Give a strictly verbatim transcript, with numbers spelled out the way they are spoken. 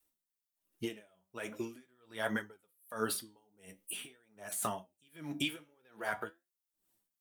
You know, like literally, I remember the first moment hearing that song, even even more than rapper.